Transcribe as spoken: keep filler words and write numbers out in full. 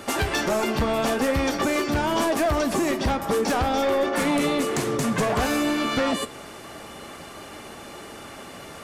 हमारे बिना रोज घबराओगी बदन पे